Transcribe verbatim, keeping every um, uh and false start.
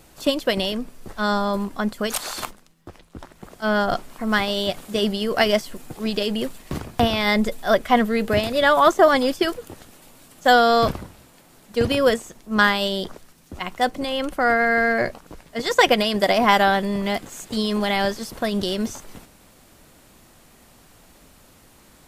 changed my name um, on Twitch uh, for my debut, I guess, re-debut, and like kind of rebrand, you know, also on YouTube. So Doobie was my backup name for... It was just like a name that I had on Steam when I was just playing games.